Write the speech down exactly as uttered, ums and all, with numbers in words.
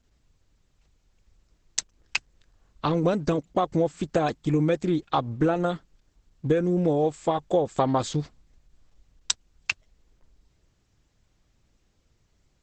Ahungban dan kpak mo fita kilometri ablana benu mo fa ko famasu.